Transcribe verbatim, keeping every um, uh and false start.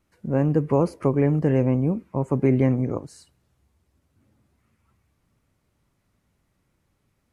when the boss proclaimed the revenue of a billion euros.